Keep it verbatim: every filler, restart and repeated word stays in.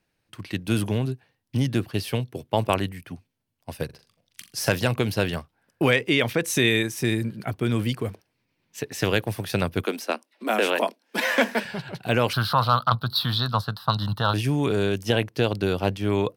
toutes les deux secondes, ni de pression pour pas en parler du tout, en fait. Ça vient comme ça vient. Ouais, et en fait, c'est, c'est un peu nos vies, quoi. C'est, c'est vrai qu'on fonctionne un peu comme ça. Bah, c'est je vrai. crois. Alors, je change un, un peu de sujet dans cette fin d'interview. Euh, directeur de radio